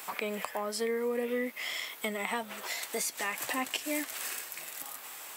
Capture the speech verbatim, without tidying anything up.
walk-in closet or whatever, and I have this backpack here.